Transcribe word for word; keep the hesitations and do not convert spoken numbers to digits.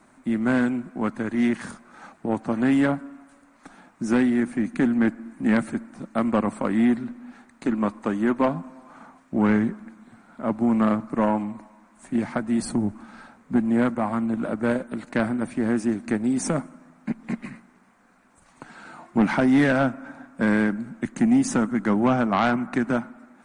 إيمان وتاريخ وطنية، زي في كلمة نيافة أنبا رفائيل كلمة طيبة، وأبونا برام في حديثه بالنيابة عن الآباء الكهنة في هذه الكنيسة. والحقيقة الكنيسة بجوها العام كده